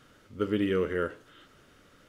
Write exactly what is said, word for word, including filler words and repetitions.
the video here.